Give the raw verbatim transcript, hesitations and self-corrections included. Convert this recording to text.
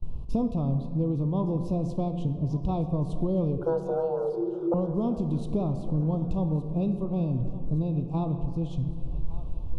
Sometimes there was a mumble of satisfaction as the tie fell squarely across the rails, or a grunt of disgust when one tumbled end for end and landed out of position.